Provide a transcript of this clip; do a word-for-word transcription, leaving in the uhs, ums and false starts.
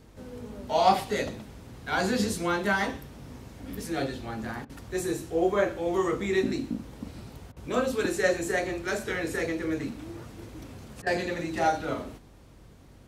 Often. Now this is just one time. This is not just one time. This is over and over repeatedly. Notice what it says in second, let's turn to Second Timothy. Second Timothy chapter